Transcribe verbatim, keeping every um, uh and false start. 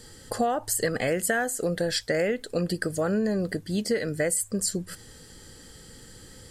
Korps im Elsass unterstellt, um die gewonnenen Gebiete im Westen zu befreien.